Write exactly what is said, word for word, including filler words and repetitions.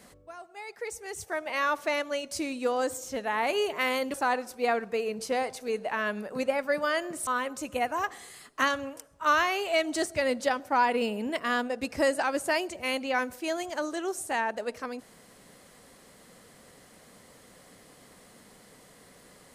Well, Merry Christmas from our family to yours today, and excited to be able to be in church with um, with everyone, time together. Um, I am just going to jump right in um, because I was saying to Andy, I'm feeling a little sad that we're coming